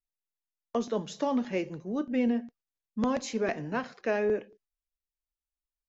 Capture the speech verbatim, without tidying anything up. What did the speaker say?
As de omstannichheden goed binne, meitsje wy in nachtkuier.